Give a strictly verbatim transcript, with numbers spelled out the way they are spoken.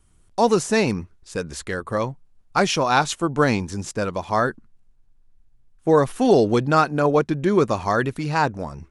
"All the same," said the Scarecrow, "I shall ask for brains instead of a heart. For a fool would not know what to do with a heart if he had one."